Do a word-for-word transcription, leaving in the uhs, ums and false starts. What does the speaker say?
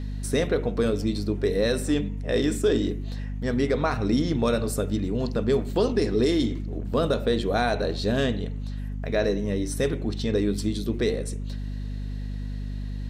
sempre acompanha os vídeos do P S. É isso aí. Minha amiga Marli mora no Sanville um, também o Vanderlei, o Vanda Feijoada, a Jane, a galerinha aí sempre curtindo aí os vídeos do P S.